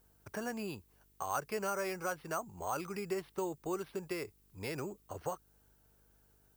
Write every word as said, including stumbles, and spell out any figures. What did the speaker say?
కథలని RK Narayan రాసిన మాల్గుడి డేస్తో పోలుస్తుంటే నేను అవాక్.